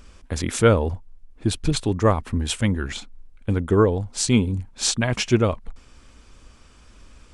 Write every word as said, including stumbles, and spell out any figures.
As he fell, his pistol dropped from his fingers, and the girl, seeing, snatched it up.